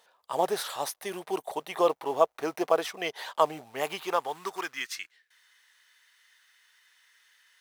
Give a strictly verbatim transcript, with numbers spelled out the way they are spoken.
আমাদের স্বাস্থ্যের উপর ক্ষতিকর প্রভাব ফেলতে পারে শুনে আমি ম্যাগি কেনা বন্ধ করে দিয়েছি।